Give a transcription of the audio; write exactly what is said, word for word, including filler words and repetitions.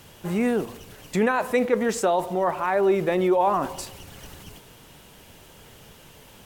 you. Do not think of yourself more highly than you ought.